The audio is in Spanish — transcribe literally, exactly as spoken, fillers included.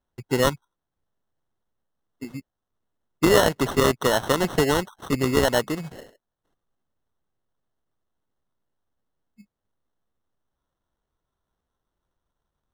serán dirán que si hay corazón ese weón, si le llega la piel.